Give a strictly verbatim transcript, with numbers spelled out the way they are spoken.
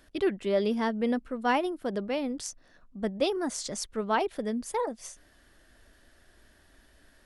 It would really have been a providing for the Bents, but they must just provide for themselves.